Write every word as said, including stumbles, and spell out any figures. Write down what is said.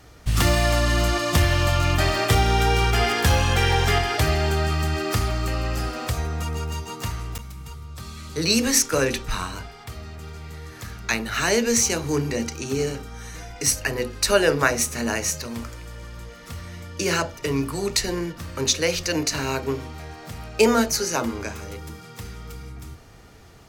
Liebes Goldpaar, ein halbes Jahrhundert Ehe ist eine tolle Meisterleistung. Ihr habt in guten und schlechten Tagen immer zusammengehalten.